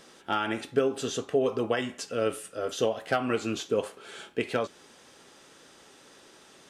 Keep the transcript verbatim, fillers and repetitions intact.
and it's built to support the weight of, of sort of cameras and stuff, because